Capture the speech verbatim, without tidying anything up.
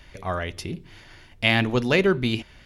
R I T, and would later be